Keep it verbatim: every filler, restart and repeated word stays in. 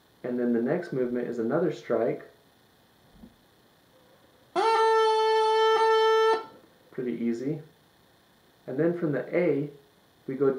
And then the next movement is another strike. Pretty easy. And then from the A, we go